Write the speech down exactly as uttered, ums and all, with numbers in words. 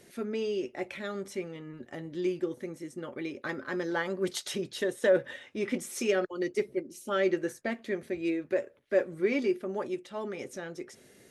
for me, accounting and, and legal things is not really, I'm, I'm a language teacher, so you could see I'm on a different side of the spectrum for you, but, but really from what you've told me, it sounds extremely